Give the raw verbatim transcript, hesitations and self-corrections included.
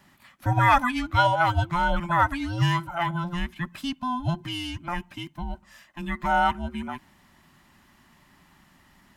For wherever you go, I will go, and wherever you live, I will live. Your people will be my people, and your God will be my